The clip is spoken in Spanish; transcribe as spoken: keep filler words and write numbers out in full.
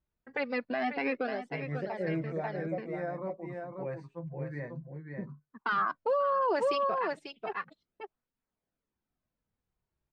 El primer planeta que conoces que Dice el conoces planeta Tierra, por supuesto, muy bien. Ah, uh, cinco. Ah, cinco. Ah.